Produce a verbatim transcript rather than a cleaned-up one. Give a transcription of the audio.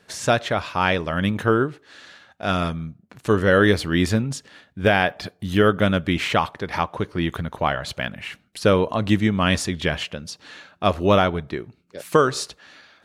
such a high learning curve um, for various reasons that you're going to be shocked at how quickly you can acquire Spanish. So I'll give you my suggestions of what I would do. Yeah. First,